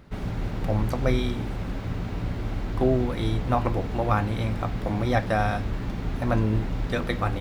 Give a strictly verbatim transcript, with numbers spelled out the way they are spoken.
ผมต้องไปกู้ไอ้นอกระบบเมื่อวานนี้เองครับผมไม่อยากจะให้มันเยอะไปกว่านี้